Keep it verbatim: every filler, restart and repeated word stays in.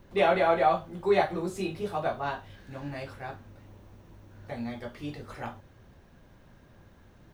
เดี๋ยวเดี๋ยวเดี๋ยวกูอยากรู้ซีนที่เขาแบบว่าน้องไนท์ครับแต่งงานกับพี่เถอะครับ